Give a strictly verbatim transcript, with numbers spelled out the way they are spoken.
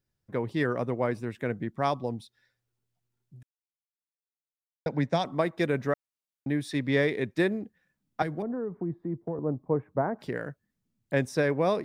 go here. Otherwise, there's going to be problems that we thought might get addressed in the new C B A. It didn't. I wonder if we see Portland push back here and say, well,